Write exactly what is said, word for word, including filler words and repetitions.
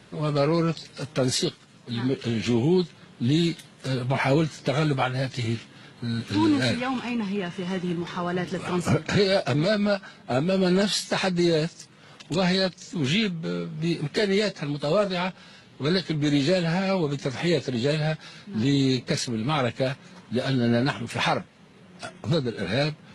وضرورة التنسيق الجهود لمحاولة التغلب على هذه. تونس اليوم أين هي في هذه المحاولات للتنسيق؟ هي أمام أمام نفس التحديات، وهي تجيب بإمكانياتها المتواضعة ولكن برجالها وبتضحية رجالها لكسب المعركة، لأننا نحن في حرب ضد الإرهاب